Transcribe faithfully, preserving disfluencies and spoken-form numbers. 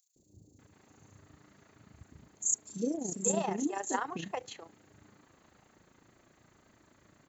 Сбер, я замуж хочу.